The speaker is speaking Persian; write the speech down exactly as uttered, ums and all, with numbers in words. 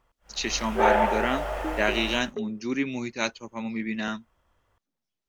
چشام برمیدارم دقیقاً اونجوری محیط اطرافمو میبینم